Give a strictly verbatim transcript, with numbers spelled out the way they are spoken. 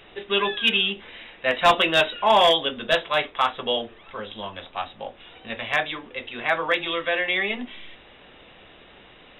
this little kitty that's helping us all live the best life possible for as long as possible. And if you have, your, if you have a regular veterinarian,